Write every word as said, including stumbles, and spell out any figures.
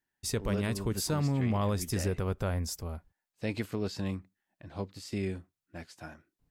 понять хоть самую малость из этого таинства.